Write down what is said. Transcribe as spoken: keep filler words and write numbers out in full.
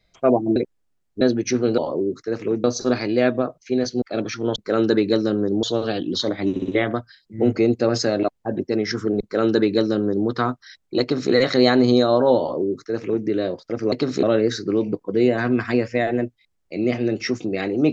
طبعا ناس بتشوف ان ده واختلاف الوجهات ده لصالح اللعبه، في ناس ممكن، انا بشوف ان الكلام ده بيقلل من المصالح لصالح اللعبه. مم. ممكن انت مثلا لو حد تاني يشوف ان الكلام ده بيقلل من المتعه. لكن في الاخر يعني هي اراء، واختلاف الود لا واختلاف الود، لكن في اراء لا يفسد الود قضيه. اهم حاجه فعلا ان احنا نشوف يعني